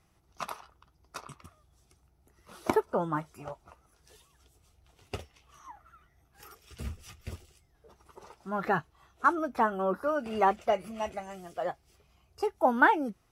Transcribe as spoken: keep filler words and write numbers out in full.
ちょっとお待ちを。もうさ、ハムちゃんがお掃除やったりしなきゃなんだから、結構前に